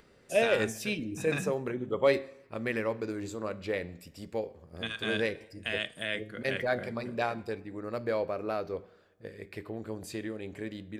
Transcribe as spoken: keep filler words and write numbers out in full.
Eh sì, senza ombra di dubbio. Poi a me le robe dove ci sono agenti, tipo eh, True eh, Detective, eh, ecco, mentre ecco, anche ecco. Mindhunter, di cui non abbiamo parlato, eh, che comunque è un serione incredibile.